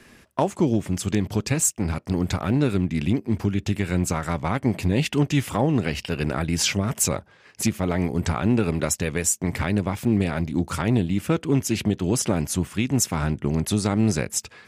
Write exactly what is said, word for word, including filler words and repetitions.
Aufgerufen zu den Protesten hatten unter anderem die linken Politikerin Sarah Wagenknecht und die Frauenrechtlerin Alice Schwarzer. Sie verlangen unter anderem, dass der Westen keine Waffen mehr an die Ukraine liefert und sich mit Russland zu Friedensverhandlungen zusammensetzt.